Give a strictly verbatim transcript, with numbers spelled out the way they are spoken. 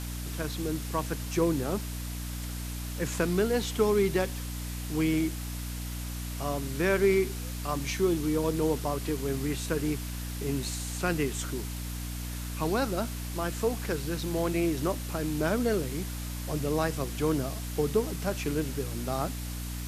the Testament prophet Jonah, a familiar story that we are very, I'm sure we all know about it when we study in Sunday school. However, my focus this morning is not primarily on the life of Jonah, although I touch a little bit on that.